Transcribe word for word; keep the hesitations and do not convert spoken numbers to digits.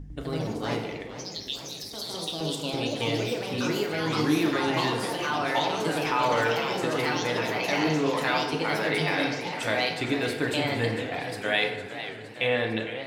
The blinking light rearranges all of his power to take advantage of every little talent that he has, right? To get those thirteen positions he has, right? And